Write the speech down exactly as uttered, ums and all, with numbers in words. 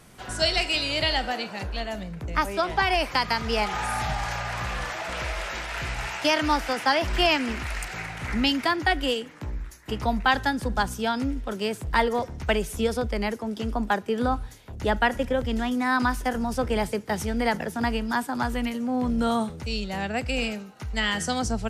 Soy la que lidera la pareja, claramente. Ah, Muy son bien. pareja también. Qué hermoso. ¿Sabés qué? Me encanta que, que compartan su pasión, porque es algo precioso tener con quien compartirlo. Y aparte creo que no hay nada más hermoso que la aceptación de la persona que más amas en el mundo. Sí, la verdad que, nada, somos afortunados.